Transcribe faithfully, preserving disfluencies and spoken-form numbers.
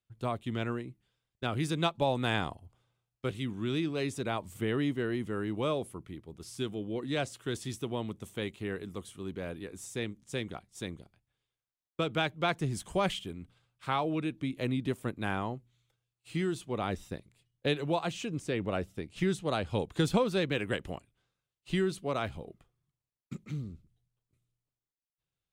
documentary. Now, he's a nutball now, but he really lays it out very, very, very well for people. The Civil War. Yes, Chris, he's the one with the fake hair. It looks really bad. Yeah, it's same same guy, same guy. But back back to his question, how would it be any different now? Here's what I think. And, well, I shouldn't say what I think. Here's what I hope, because Jose made a great point. Here's what I hope.